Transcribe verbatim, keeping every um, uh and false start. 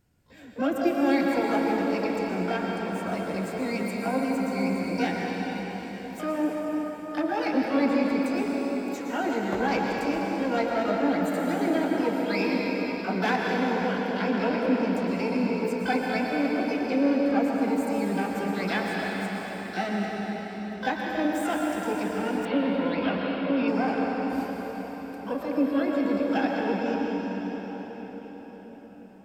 Most people aren't so lucky that they get to go back into this life and experience all these experiences again. So I want to encourage you to take charge of your life, to take your life by the horns, to really not be afraid of that inner work. I know it can be intimidating because, quite frankly, I think inward causes you to see your not so great aspects. And that can kind of suck to take an honest inventory of who you are. But if I can encourage you to do that, it would be